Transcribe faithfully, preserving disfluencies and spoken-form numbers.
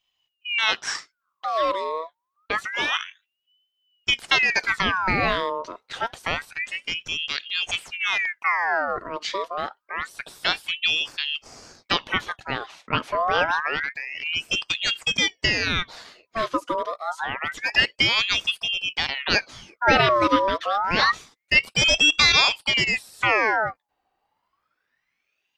X beauty is more. Instead of the mind collapses into thinking that you just want goal or achievement or success in your life. That perfect life, right for where you want to be, you think that you're going to get there. Life is going to be easier, it's going to get there, life is going to be better. When I'm living my dream life, it's going to be better, it's going to be so